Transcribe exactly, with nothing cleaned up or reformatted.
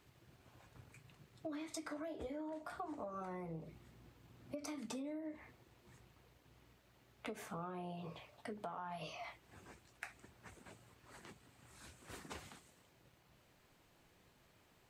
Oh, I have to go right now. Come on. We have to have dinner. Okay, fine. Goodbye.